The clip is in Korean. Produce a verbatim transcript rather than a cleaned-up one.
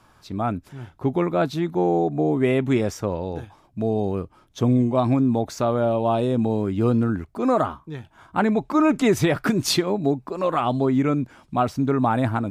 지만 네. 그걸 가지고 뭐 외부에서 네. 뭐 정광훈 목사와의 뭐 연을 끊어라. 네. 아니 뭐 끊을 게 있어야 끊지요. 뭐 끊어라 뭐 이런 말씀들을 많이 하는.